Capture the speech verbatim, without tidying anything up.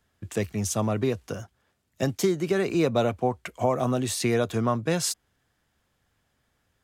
utvecklingssamarbete. En tidigare E B A-rapport har analyserat hur man bäst